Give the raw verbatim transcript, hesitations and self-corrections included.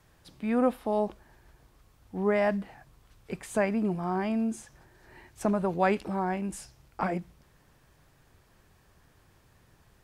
It's beautiful red, exciting lines. Some of the white lines I